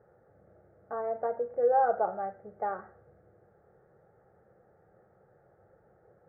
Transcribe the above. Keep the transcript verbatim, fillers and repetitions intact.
I am particular about my Pita